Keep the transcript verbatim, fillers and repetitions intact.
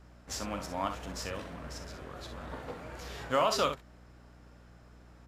Someone's launched and sailed one. That's how it works well. There are also